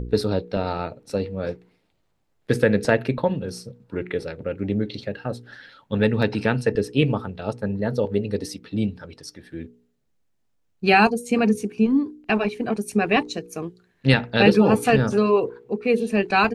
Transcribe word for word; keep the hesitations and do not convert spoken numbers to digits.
bis du halt da, sag ich mal, bis deine Zeit gekommen ist, blöd gesagt, oder du die Möglichkeit hast. Und wenn du halt die ganze Zeit das eh machen darfst, dann lernst du auch weniger Disziplin, habe ich das Gefühl. Ja, das Thema Disziplin, aber ich finde auch das Thema Wertschätzung. Ja, ja, Weil das du hast auch, halt ja. so, okay, es ist halt da,